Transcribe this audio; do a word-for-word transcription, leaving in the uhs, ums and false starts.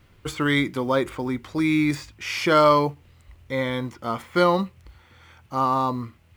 Three delightfully pleased show and uh, film. Um,